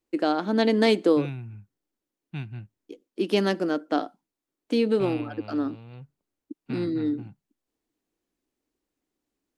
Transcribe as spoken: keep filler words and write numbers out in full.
てか離れないとうん。うんうん。いいけなくなったっていう部うー分もあるかな。ん。ううんうんうん。ん。